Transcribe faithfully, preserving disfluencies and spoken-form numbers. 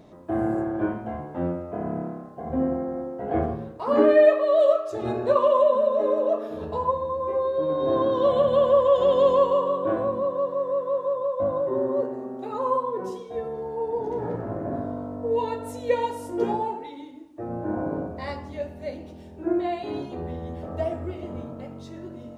Maybe they really actually